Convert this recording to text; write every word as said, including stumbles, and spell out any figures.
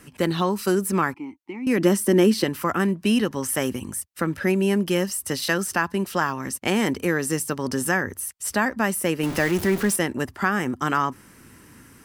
Then Whole Foods Market. They're your destination for unbeatable savings. From premium gifts to show-stopping flowers and irresistible desserts. Start by saving thirty-three percent with Prime on all